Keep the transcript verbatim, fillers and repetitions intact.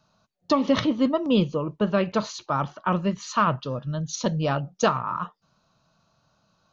Doeddech chi ddim yn meddwl byddai dosbarth ar ddydd Sadwrn yn syniad da?